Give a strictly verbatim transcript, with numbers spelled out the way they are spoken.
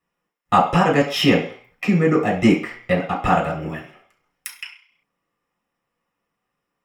apar gachiel kimedo adek en apar gang'wen.